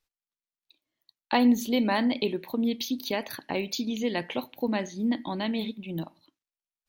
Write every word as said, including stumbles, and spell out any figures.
Heinz Lehmann est le premier psychiatre à utiliser la chlorpromazine en Amérique du Nord.